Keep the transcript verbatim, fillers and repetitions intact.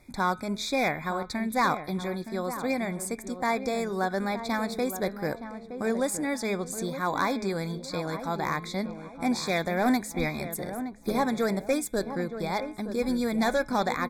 talk, and share how it turns out in Journey Fuel's three hundred sixty-five day Love and Life Challenge Facebook group, where listeners are able to see how I do in each daily call to action and share their own experiences. If you haven't joined the Facebook group yet, I'm giving you another call to action